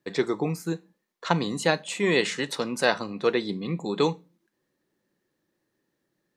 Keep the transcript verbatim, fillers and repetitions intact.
这个公司它名下确实存在很多的隐名股东。